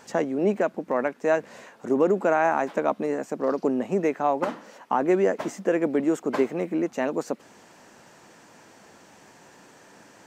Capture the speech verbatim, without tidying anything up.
अच्छा यूनिक आपको प्रोडक्ट से रूबरू कराया। आज तक आपने ऐसे प्रोडक्ट को नहीं देखा होगा। आगे भी इसी तरह के वीडियोस को देखने के लिए चैनल को सब